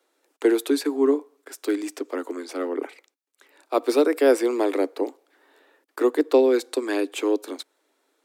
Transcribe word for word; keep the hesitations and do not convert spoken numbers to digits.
pero estoy seguro que estoy listo para comenzar a volar. A pesar de que haya sido un mal rato, creo que todo esto me ha hecho transformar.